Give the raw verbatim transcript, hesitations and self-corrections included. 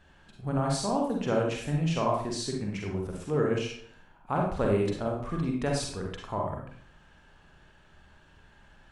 When I saw the judge finish off his signature with a flourish, I played a pretty desperate card.